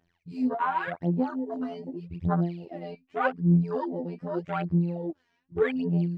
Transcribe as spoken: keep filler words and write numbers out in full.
You are a young woman, you're becoming a drug mule, what we call a drug mule, bringing in